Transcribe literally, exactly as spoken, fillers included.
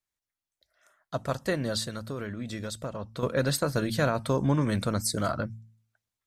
Appartenne al senatore Luigi Gasparotto ed è stato dichiarato monumento nazionale.